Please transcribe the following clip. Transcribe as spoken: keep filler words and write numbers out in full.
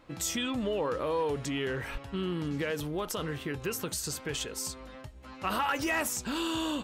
Two more. Oh dear. Hmm, guys, what's under here? This looks suspicious. Aha, yes!